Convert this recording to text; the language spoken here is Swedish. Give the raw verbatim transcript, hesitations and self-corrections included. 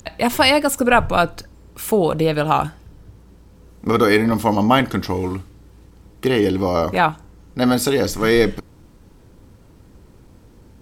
Jag, jag är ganska bra på att få det jag vill ha. Vad då, är det någon form av mind control grej eller vad? Ja. Nej men seriöst, vad är